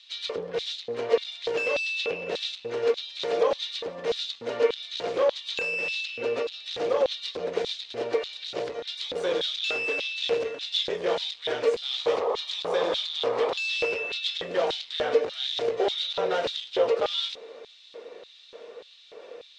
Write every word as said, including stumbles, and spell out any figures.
If you're